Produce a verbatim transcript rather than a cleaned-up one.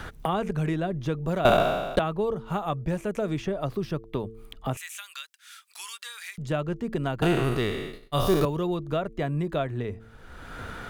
आज घडीला जगभरात टागोर हा अभ्यासाचा विषय असू शकतो असे सांगत गुरुदेव हे जागतिक नागरिक होते असे गौरवोद्गार त्यांनी काढले.